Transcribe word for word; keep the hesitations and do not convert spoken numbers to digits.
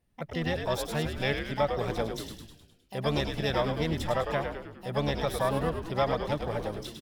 ଟିରେ ଅସ୍ଥାୟୀ ପ୍ଲେଟ୍ ଥିବା କୁହାଯାଉଛି ଏବଂ ଏଥିରେ ରଙ୍ଗୀନ ଝରକା ଏବଂ ଏକ ସନରୁଫ୍ ଥିବା ମଧ୍ୟ କୁହାଯାଉଛି।